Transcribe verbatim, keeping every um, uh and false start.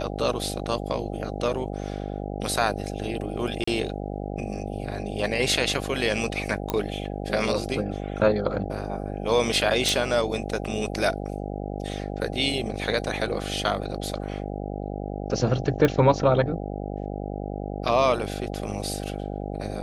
بيقدروا الصداقة وبيقدروا مساعدة الغير، ويقول ايه، م، يعني يعني عيش عيشة فل يا نموت احنا الكل. فاهم بالظبط. قصدي؟ ايوه ايوه. آه، اللي هو مش عايش انا وانت تموت، لا. فدي من الحاجات الحلوة في الشعب ده بصراحة. انت سافرت كتير في مصر على كده؟ اه، لفيت في مصر. آه،